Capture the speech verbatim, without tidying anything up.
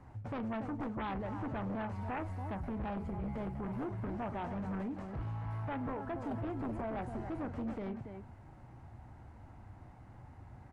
Vẻ ngoài không thể hòa lẫn với dòng nhạc Fast, cà phê này trở nên đầy cuốn hút với màu đỏ đen mới. Toàn bộ các chi tiết được cho là sự kết hợp tinh tế